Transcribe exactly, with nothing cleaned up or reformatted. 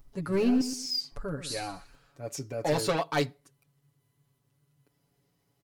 The green yes. purse. Yeah, that's a, that's also a, I.